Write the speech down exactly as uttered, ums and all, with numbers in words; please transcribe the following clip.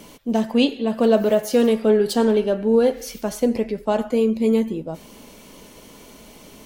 Da qui la collaborazione con Luciano Ligabue si fa sempre più forte e impegnativa.